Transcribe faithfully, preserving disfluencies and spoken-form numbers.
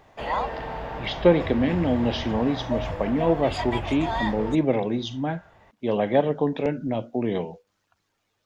Històricament, el nacionalisme espanyol va sorgir amb el liberalisme i a la guerra contra Napoleó.